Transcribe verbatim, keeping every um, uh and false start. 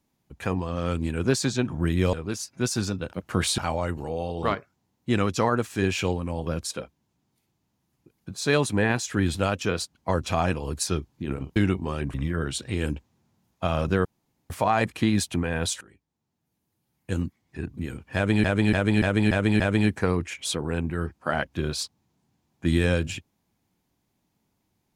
come on, you know, this isn't real. This, this isn't a person how I roll. Right. And, you know, it's artificial and all that stuff. But sales mastery is not just our title. It's a, you know, pursuit of mine for years. And, uh, there are five keys to mastery. And, you know, having, having, having, having, having, having a coach, surrender, practice, the edge,